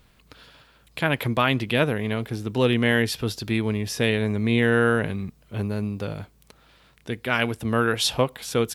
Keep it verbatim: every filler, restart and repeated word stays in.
kind of combined together, you know, because the Bloody Mary is supposed to be when you say it in the mirror, and and then the the guy with the murderous hook. So it's